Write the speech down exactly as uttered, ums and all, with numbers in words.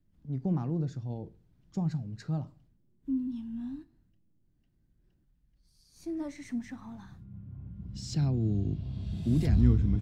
你过马路的时候撞上我们车了。你们现在是什么时候了？下午五点。你有什么